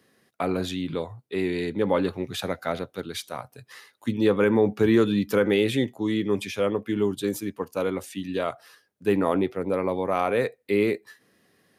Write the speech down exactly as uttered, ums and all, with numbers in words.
all'asilo e mia moglie comunque sarà a casa per l'estate. Quindi avremo un periodo di tre mesi in cui non ci saranno più le urgenze di portare la figlia dai nonni per andare a lavorare e